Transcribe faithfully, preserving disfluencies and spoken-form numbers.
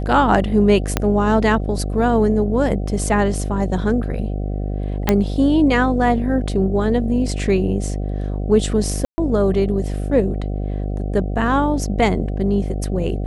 God who makes the wild apples grow in the wood to satisfy the hungry. And he now led her to one of these trees, which was so loaded with fruit that the boughs bent beneath its weight.